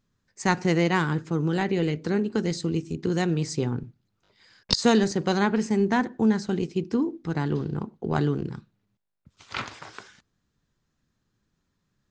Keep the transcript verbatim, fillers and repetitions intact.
Se accederá al formulario electrónico de solicitud de admisión. Solo se podrá presentar una solicitud por alumno o alumna.